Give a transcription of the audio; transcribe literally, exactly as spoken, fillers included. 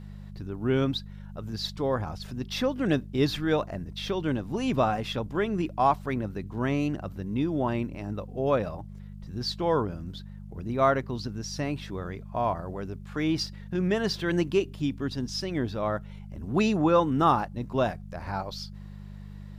to the rooms of the storehouse. For the children of Israel and the children of Levi shall bring the offering of the grain of the new wine and the oil to the storerooms, where the articles of the sanctuary are, where the priests who minister and the gatekeepers and singers are, and we will not neglect the house